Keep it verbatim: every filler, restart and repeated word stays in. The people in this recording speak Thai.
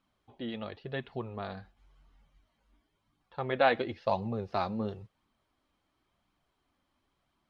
ดีหน่อยที่ได้ทุนมาถ้าไม่ได้ก็อีกสองหมื่นสามหมื่น